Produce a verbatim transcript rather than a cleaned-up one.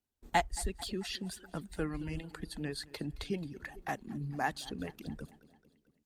Executions of the remaining prisoners continued at matchmaking the